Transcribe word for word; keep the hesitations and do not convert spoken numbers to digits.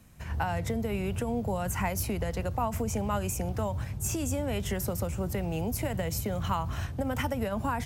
呃，针对于中国采取的这个报复性贸易行动，迄今为止所做出最明确的讯号。那么他的原话是。